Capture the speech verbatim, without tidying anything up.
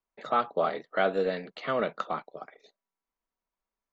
clockwise rather than counterclockwise.